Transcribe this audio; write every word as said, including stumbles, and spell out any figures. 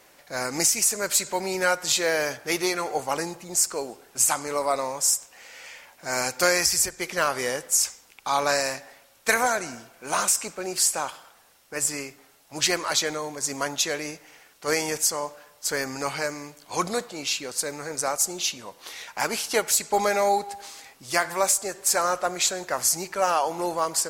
My si chceme připomínat, že nejde jenom o valentínskou zamilovanost, to je sice pěkná věc, ale trvalý, láskyplný vztah mezi mužem a ženou, mezi manželi, to je něco, co je mnohem hodnotnějšího, co je mnohem vzácnějšího. A já bych chtěl připomenout, jak vlastně celá ta myšlenka vznikla, a omlouvám se